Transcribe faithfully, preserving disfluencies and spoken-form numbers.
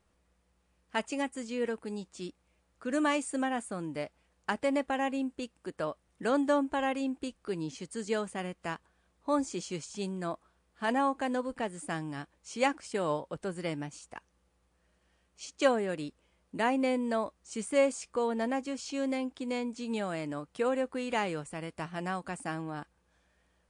はちがつじゅうろくにち、車椅子マラソンでアテネパラリンピックとロンドンパラリンピックに出場された本市出身の花岡信和さんが市役所を訪れました。市長より来年の市政施行ななじゅっしゅうねん記念事業への協力依頼をされた花岡さんは、